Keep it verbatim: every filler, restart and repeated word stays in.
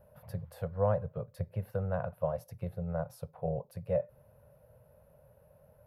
to, to write the book, to give them that advice, to give them that support, to get